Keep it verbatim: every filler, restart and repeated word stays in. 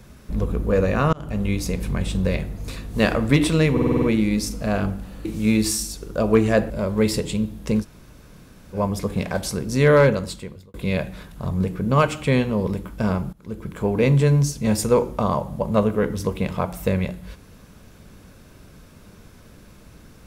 look at where they are and use the information there. Now, originally we used, um, used uh, we had uh, researching things. One was looking at absolute zero, another student was looking at um, liquid nitrogen or li um, liquid cooled engines. You know, so the, uh, another group was looking at hypothermia.